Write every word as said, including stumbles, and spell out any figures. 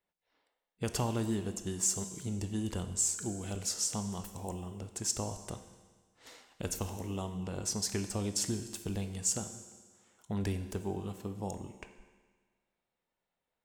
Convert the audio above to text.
Jag talar givetvis om individens ohälsosamma förhållande till staten. Ett förhållande som skulle tagit slut för länge sedan, om det inte vore för våld.